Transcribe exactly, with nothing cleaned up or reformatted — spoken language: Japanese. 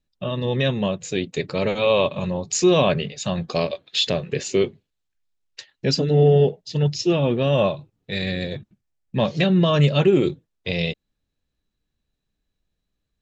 あの、ミャンマー着いてから、あの、ツアーに参加したんです。で、その、そのツアーが、えーまあ、ミャンマーにある、えー